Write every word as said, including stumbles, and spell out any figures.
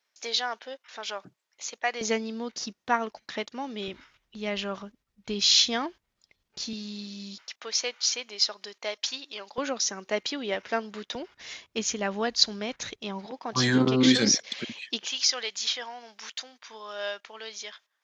Déjà un peu, enfin genre, c'est pas des animaux qui parlent concrètement, mais il y a genre des chiens qui, qui possèdent, tu sais, des sortes de tapis. Et en gros, genre, c'est un tapis où il y a plein de boutons et c'est la voix de son maître. Et en gros, quand Oui, il oui, veut oui, quelque oui, ça me dit chose, un truc. il clique sur les différents boutons pour, euh, pour le dire.